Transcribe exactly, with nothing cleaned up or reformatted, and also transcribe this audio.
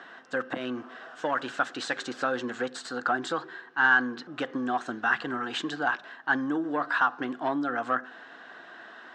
They're paying forty, fifty, sixty thousand of rates to the council and getting nothing back in relation to that, and no work happening on the river.